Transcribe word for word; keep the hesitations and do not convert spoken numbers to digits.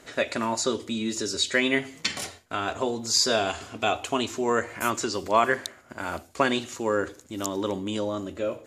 that can also be used as a strainer. Uh, it holds uh, about twenty-four ounces of water, uh, plenty for, you know, a little meal on the go.